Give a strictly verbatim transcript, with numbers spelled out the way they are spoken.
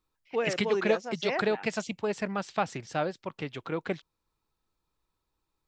Es Pues que yo creo, podrías yo creo que hacerla. esa sí puede ser más fácil, ¿sabes? Porque yo creo que el